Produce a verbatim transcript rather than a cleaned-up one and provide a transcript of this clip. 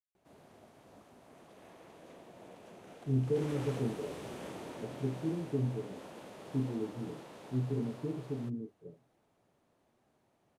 Informes de control, estructura i conjunt, tipologia, informació que s'administra.